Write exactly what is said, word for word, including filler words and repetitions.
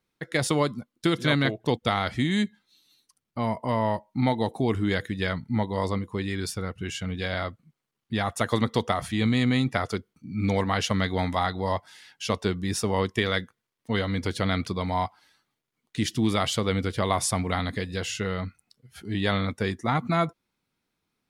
szóval történelmileg totál hű, a, a maga korhűek, ugye maga az, amikor egy élőszereplősen ugye játsszák, az meg totál filmélmény, tehát hogy normálisan meg van vágva, stb. Szóval, hogy tényleg olyan, mint hogyha nem tudom, a kis túlzással, de mint hogyha a Last Samurai-nak egyes jeleneteit látnád.